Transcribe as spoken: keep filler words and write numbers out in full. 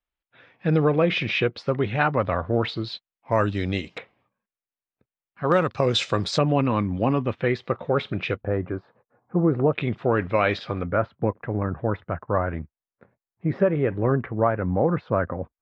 and the relationships that we have with our horses are unique. I read a post from someone on one of the Facebook horsemanship pages who was looking for advice on the best book to learn horseback riding. He said he had learned to ride a motorcycle